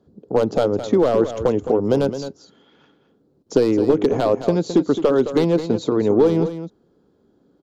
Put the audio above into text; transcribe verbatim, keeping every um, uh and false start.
Runtime of two hours, twenty-four minutes. It's a look at how tennis superstars Venus and Serena Williams